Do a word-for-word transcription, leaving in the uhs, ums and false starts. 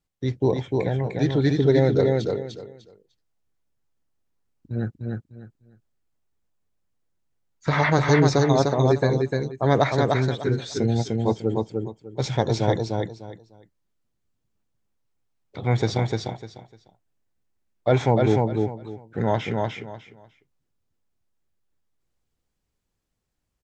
تيتو افريكانو تيتو تيتو ده جامد قوي بصراحه. مم، مم، مم. صح، احمد حلمي صح، عارف عمل ايه تاني؟ عمل احسن فيلم اشترك في السينما في الفتره دي. اسف على الازعاج. رقم تسعة. الف مبروك. ألفين وعشرة.